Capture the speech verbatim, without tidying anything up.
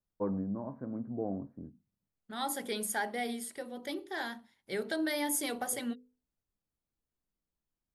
Enorme. Nossa, é muito bom, assim. Nossa, quem sabe é isso que eu vou tentar. Eu também, assim, eu passei muito